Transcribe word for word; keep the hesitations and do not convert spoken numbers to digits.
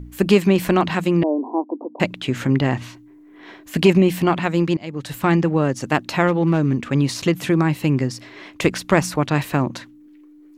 Forgive me for not having known how to protect you from death. Forgive me for not having been able to find the words at that terrible moment when you slid through my fingers to express what I felt.